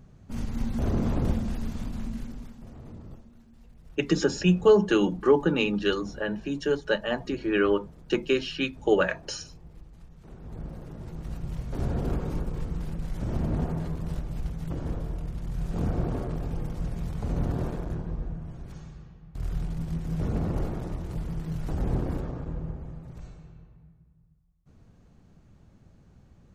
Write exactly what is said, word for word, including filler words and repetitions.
It is a sequel to "Broken Angels" and features the anti-hero Takeshi Kovacs.